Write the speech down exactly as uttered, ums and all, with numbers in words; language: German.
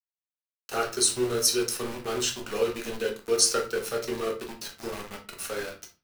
Tag des Monats wird von manchen Gläubigen der Geburtstag der Fatima bint Muhammad gefeiert.